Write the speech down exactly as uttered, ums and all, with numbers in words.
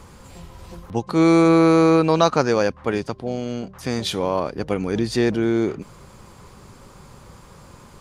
僕の中ではやっぱりタポン選手はやっぱりもう エルジーエル